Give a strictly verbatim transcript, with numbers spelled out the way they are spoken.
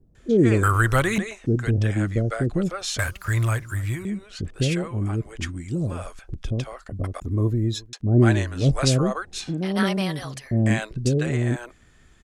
Hey everybody, good, good to, to have you back, back with us at Greenlight Reviews, the show on which we love to talk about the movies. My name is Les Roberts. And I'm Ann Elder. And today, Ann,